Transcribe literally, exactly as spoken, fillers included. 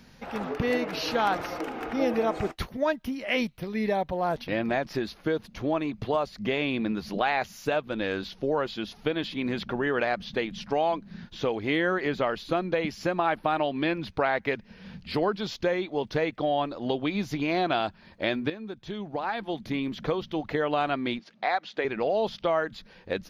Taking big shots. He ended up with twenty-eight to lead Appalachian. And that's his fifth twenty-plus game in this last seven as Forrest is finishing his career at App State strong. So here is our Sunday semifinal men's bracket. Georgia State will take on Louisiana, and then the two rival teams, Coastal Carolina meets App State. It all starts at